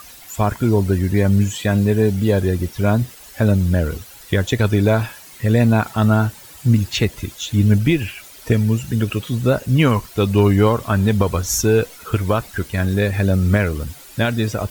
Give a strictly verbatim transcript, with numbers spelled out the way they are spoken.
farklı yolda yürüyen müzisyenleri bir araya getiren Helen Merrill. Gerçek adıyla Helena Anna Milcetic. yirmi bir Temmuz bin dokuz yüz otuzda New York'ta doğuyor. Anne babası Hırvat kökenli Helen Merrill'ın. Neredeyse